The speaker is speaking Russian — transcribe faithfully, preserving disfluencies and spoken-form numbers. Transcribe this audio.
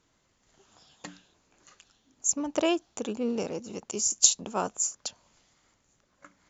смотреть триллеры две тысячи двадцать